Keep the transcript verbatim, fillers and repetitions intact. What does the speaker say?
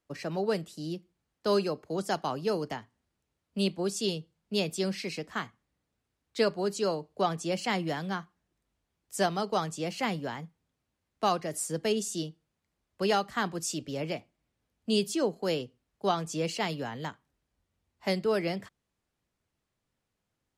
有什么问题都有菩萨保佑的。你不信，念经试试看，这不就广结善缘啊？怎么广结善缘？抱着慈悲心，不要看不起别人，你就会广结善缘了。很多人